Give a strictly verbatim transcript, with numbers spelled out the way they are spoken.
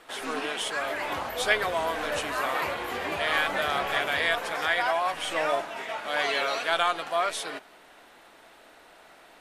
For this uh, sing-along that she's on, and uh, and I had tonight off, so I uh, got on the bus and